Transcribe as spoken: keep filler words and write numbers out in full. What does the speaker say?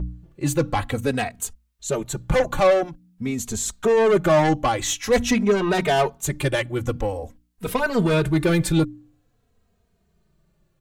is the back of the net. So to poke home means to score a goal by stretching your leg out to connect with the ball. The final word we're going to look